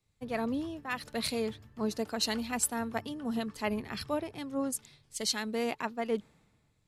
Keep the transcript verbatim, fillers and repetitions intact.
گرامی وقت بخیر، مژده کاشانی هستم و این مهمترین اخبار امروز سه‌شنبه اول